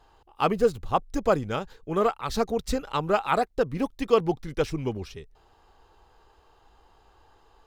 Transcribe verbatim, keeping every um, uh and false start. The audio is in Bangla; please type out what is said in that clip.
আমি জাস্ট ভাবতে পারি না ওনারা আশা করছেন আমরা আরেকটা বিরক্তিকর বক্তৃতা শুনবো বসে!